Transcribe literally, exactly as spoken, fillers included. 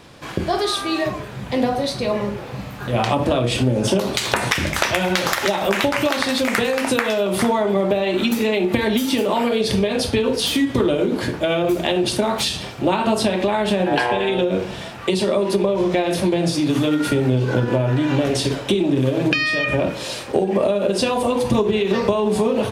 Dat is Philip en dat is Tilman. Ja, applausje mensen. Uh, ja, een popklas is een bandvorm uh, waarbij iedereen per liedje een ander instrument speelt. Superleuk. Um, en straks, nadat zij klaar zijn met spelen, is er ook de mogelijkheid voor mensen die dat leuk vinden, uh, nou niet mensen, kinderen moet ik zeggen, om uh, het zelf ook te proberen boven.